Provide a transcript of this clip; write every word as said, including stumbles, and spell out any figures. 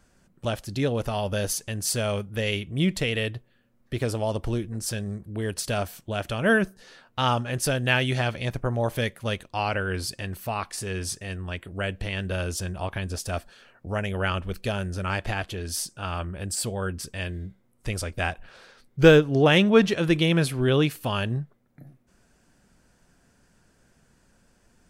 left to deal with all this. And so they mutated because of all the pollutants and weird stuff left on Earth. Um, and so now you have anthropomorphic like otters and foxes and like red pandas and all kinds of stuff running around with guns and eye patches um, and swords and things like that. The language of the game is really fun.